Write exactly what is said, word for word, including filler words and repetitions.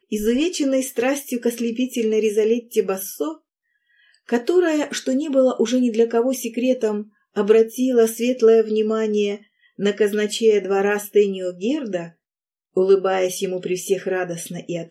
изувеченной страстью к ослепительной Ризолетте Бассо, которая, что не было уже ни для кого секретом, обратила светлое внимание на казначея двора Стэнио Герда, улыбаясь ему при всех радостно и открыто,